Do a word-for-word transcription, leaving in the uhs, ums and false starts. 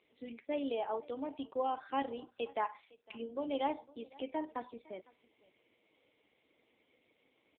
Suhiltzaile automatikoa jarri eta klingoneraz hizketan hasi zen.